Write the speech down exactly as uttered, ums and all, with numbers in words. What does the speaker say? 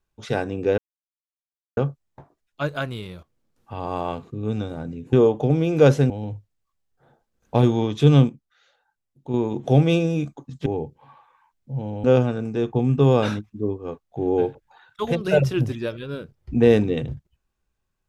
혹시 아닌가요? 아, 아니에요. 아, 그거는 아니고요. 고민과 생, 어, 아이고, 저는 그 고민, 어, 하는데 곰도 아닌 것 네. 같고, 조금 더 힌트를 펜타곤, 드리자면은 네네.